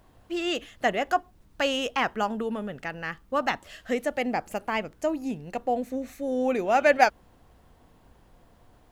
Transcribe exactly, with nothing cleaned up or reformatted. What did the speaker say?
พี่แต่ด้วยก็ไปแอบลองดูมาเหมือนกันนะว่าแบบเฮ้ยจะเป็นแบบสไตล์แบบเจ้าหญิงกระโปรงฟูๆหรือว่าเป็นแบบ